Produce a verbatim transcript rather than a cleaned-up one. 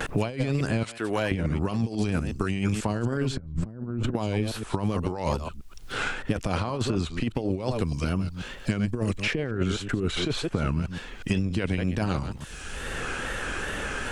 Wagon after wagon rumbles in, bringing farmers and farmers' wives from abroad. At the houses, people welcomed them and brought chairs to assist them in getting down.